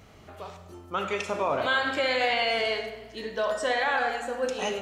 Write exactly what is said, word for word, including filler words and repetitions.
Ma anche il sapore. Ma anche il dolce, cioè, ah, i sapori. Eh.